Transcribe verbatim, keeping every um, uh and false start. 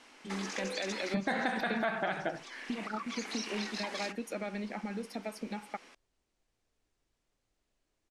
Ganz ehrlich, also ich bin, da brauche ich jetzt nicht irgendwie da bereit sitze, aber wenn ich auch mal Lust habe, was mit einer Frage